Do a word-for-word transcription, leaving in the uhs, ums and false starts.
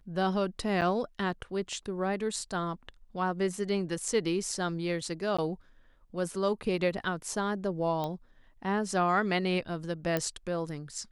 The hotel at which the writer stopped while visiting the city some years ago was located outside the wall, as are many of the best buildings.